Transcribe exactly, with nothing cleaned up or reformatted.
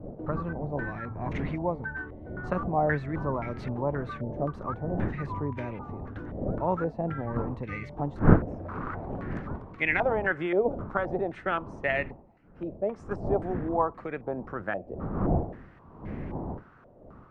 the president was alive after he wasn't. Seth Meyers reads aloud some letters from Trump's alternative history battlefield. All this and more in today's Punchlines. In another interview, President Trump said he thinks the Civil War could have been prevented.